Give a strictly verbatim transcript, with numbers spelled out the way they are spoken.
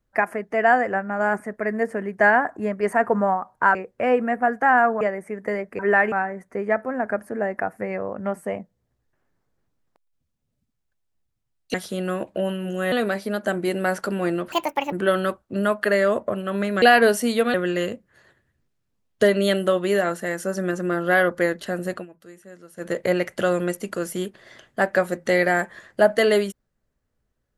cafetera de la nada se prende solita y empieza como a, hey, me falta agua y a decirte de que hablar, y, "Ah, este, ya pon la cápsula de café o no sé. Imagino un mueble, lo imagino también más como en objetos, por ejemplo, no, no creo o no me imagino. Claro, sí, yo me hablé teniendo vida, o sea, eso se me hace más raro, pero chance, como tú dices, los ele- electrodomésticos, sí, la cafetera, la televisión.